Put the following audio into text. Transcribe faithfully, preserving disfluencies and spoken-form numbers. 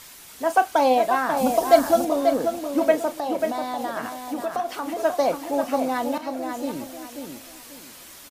แล้วสเตจอ่ะมันต้องเป็นเครื่องมืออยู่เป็นสเตจแมนอ่ะอยู่ก็ต้องทำให้สเตจกูทำงานง่ายทำงานสิ